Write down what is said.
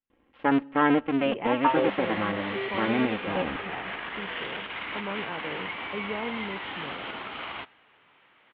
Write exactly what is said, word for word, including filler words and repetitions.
സംസ്ഥാനത്തിന്റെ ഏകദേശ ശതമാനവും വനമേഖലയാണ്. Among others, a young Miss Miller.